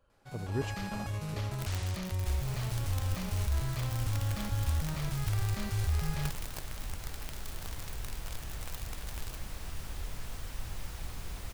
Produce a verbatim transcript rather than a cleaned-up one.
Oh, the rich people.